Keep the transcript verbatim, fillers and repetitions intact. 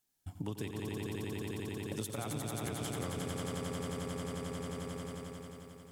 Boty. Je to správně.